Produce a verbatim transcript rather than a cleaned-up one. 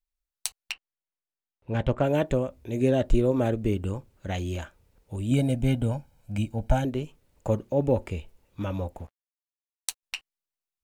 Ng'ato ka ng'ato nigi ratiro mar bedo raia. Oyiene bedo gi opande kod oboke mamoko.